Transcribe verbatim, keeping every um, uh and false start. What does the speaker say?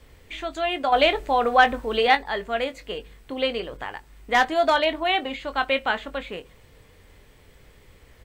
বিশ্বজয়ী দলের forward Julian আলভারেজকে তুলে নিল তারা। জাতীয় দলের হয়ে বিশ্বকাপের পাশাপাশি